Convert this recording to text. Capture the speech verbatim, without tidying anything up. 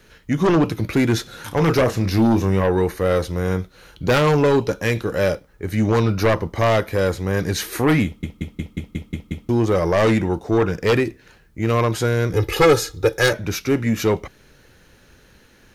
You coolin' with the completest. I want to drop some jewels on y'all real fast, man. Download the Anchor app if you want to drop a podcast, man. It's free. Tools that allow you to record and edit. You know what I'm saying? And plus, the app distributes your